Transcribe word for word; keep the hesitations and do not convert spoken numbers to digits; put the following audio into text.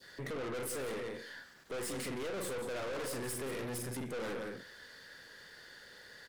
que volverse pues ingenieros o operadores en este, en este tipo de,